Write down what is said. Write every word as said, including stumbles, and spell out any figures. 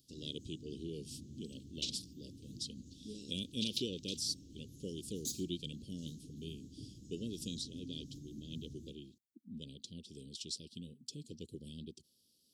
a lot of people who have, you know, lost loved ones. And, yeah. and, I, and I feel like that's, you know, very therapeutic and empowering for me. But one of the things that I like to remind everybody when I talk to them is just like, you know, take a look around at the